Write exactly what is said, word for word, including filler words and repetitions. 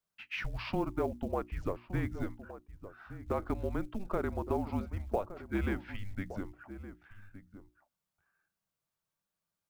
și ușor de automatizat. De exemplu, dacă în momentul în care mă dau jos din pat, elev fiind, de exemplu,